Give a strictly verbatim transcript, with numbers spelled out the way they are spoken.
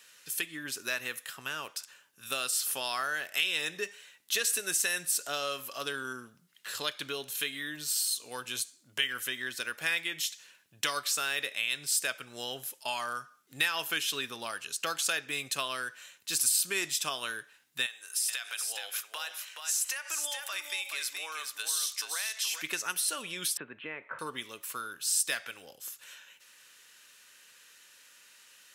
figures that have come out thus far, and just in the sense of other collect-to-build figures or just bigger figures that are packaged, Darkseid and Steppenwolf are now officially the largest. Darkseid being taller, just a smidge taller than Steppenwolf. Steppenwolf. But, but Steppenwolf, Steppenwolf, I think, I is think more is of the more stretch, stretch, because I'm so used to the Jack Kirby look for Steppenwolf.